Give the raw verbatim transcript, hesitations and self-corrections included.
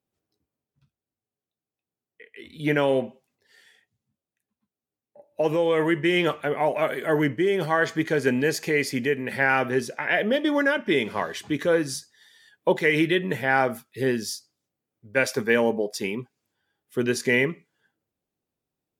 you know, although are we being are we being harsh because in this case he didn't have his? Maybe we're not being harsh because, okay, he didn't have his best available team for this game.